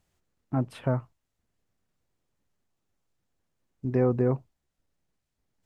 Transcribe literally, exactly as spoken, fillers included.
अच्छा। देव देव।